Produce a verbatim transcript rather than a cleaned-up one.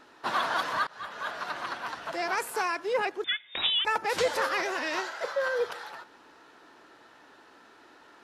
तेरा शादी है कुछ पे बिठाए हैं।